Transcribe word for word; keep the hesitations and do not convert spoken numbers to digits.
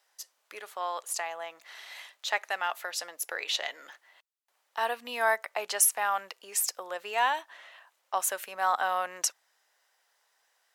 beautiful styling. Check them out for some inspiration. Out of New York, I just found East Olivia, also female owned.